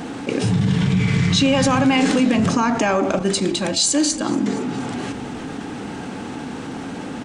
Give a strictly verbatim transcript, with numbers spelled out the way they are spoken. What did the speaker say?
She has automatically been clocked out of the two-touch system.